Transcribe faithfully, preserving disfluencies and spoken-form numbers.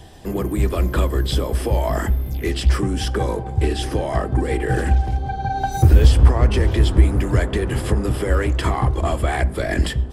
What we have uncovered so far, its true scope is far greater. This project is being directed from the very top of Advent.